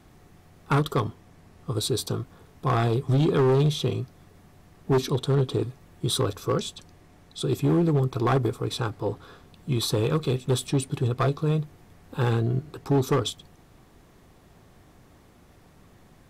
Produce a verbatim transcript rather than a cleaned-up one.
outcome of a system by rearranging which alternative you select first. So if you really want the library, for example, you say, okay, let's choose between the bike lane and the pool first.